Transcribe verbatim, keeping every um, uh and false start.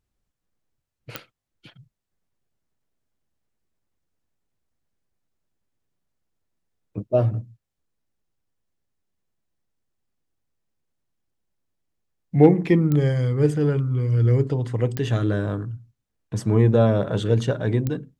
فاهم. ممكن آه، مثلا آه، لو انت ما اتفرجتش على اسمه ايه ده اشغال شقة جدا.